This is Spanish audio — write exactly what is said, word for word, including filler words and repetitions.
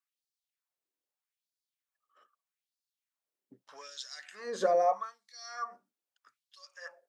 Pues aquí en Salamanca